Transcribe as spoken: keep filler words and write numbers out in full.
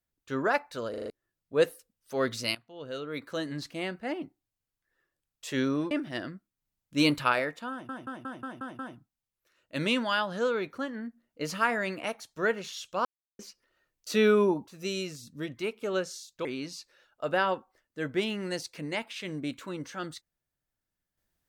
directly with, for example, Hillary Clinton's campaign to blame him the entire time. And meanwhile, Hillary Clinton is hiring ex-British spies to, to these ridiculous stories about there being this connection between Trump's